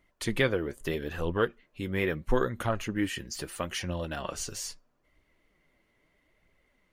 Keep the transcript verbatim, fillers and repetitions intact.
Together with David Hilbert, he made important contributions to functional analysis.